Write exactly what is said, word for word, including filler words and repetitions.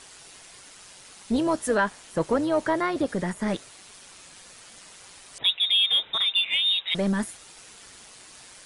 荷物はそこに置かないでください。食べます。